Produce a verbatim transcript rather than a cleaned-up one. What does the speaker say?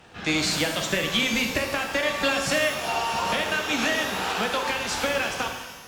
Της για το Στεργίδη, τέτα τρέτ πλασέ, ένα μηδέν με το καλησπέρα στα...